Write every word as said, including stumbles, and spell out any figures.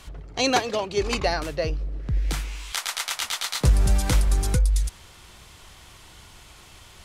Ain't nothing gonna get me down today.